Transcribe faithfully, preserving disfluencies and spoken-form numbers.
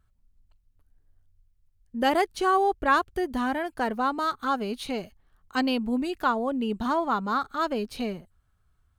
દરજ્જાઓ પ્રાપ્ત ધારણ કરવામાં આવે છે અને ભૂમિકાઓ નિભાવવામાં આવે છે.